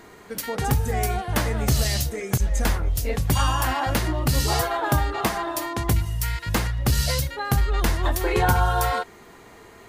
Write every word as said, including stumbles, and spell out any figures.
For today, in these last days of time. If I rule the world, if I rule, I free all.